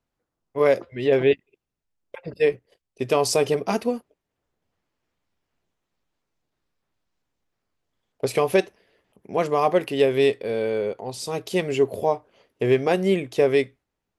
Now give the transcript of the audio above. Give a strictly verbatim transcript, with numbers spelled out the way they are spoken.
Ouais, mais il y avait. T'étais t'étais en cinquième A, toi? Parce qu'en fait, moi, je me rappelle qu'il y avait euh, en cinquième, je crois, il y avait Manil qui avait